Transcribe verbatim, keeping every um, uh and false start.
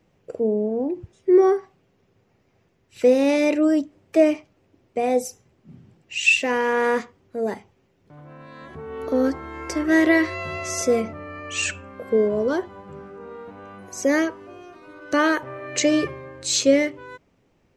Como verujte bez šāle. Otvara se škola za pačiće